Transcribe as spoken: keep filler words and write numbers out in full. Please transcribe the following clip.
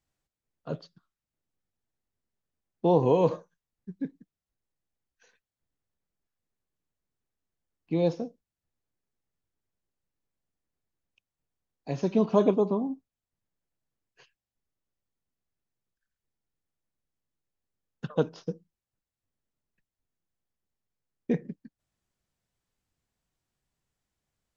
अच्छा। ओहो। क्यों ऐसा? ऐसा क्यों खड़ा करता था वो? अच्छा।